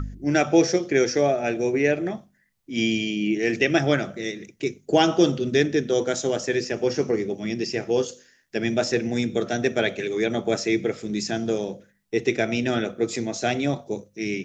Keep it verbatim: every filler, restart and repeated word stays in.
un apoyo, creo yo, al gobierno. Y el tema es, bueno, que, que cuán contundente en todo caso va a ser ese apoyo, porque como bien decías vos, también va a ser muy importante para que el gobierno pueda seguir profundizando este camino en los próximos años y